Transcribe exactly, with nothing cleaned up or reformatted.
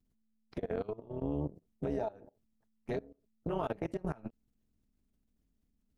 kiểu bây giờ kiểu đúng rồi cái chân thành